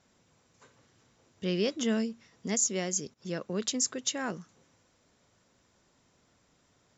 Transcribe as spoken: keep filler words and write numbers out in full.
привет джой на связи я очень скучал